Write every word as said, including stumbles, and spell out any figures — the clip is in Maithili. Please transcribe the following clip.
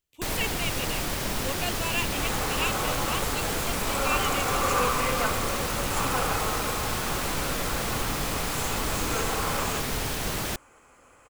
फुर्सत नहीं मिले। पोर्टल द्वारा एहन खराब व्यवहार सख्त से स्वीकार्य